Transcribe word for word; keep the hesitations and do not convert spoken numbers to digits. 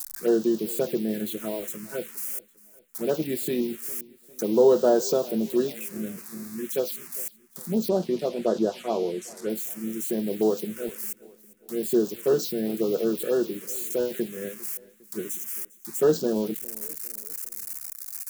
Let her do the second man as your highlight from the head. Whenever you see the Lord by itself in the Greek, in the, in the New Testament, most likely you're talking about Yahweh. That's usually saying the Lord from heaven. When it says the first man was of the earth's earthy, the second man is, the first man was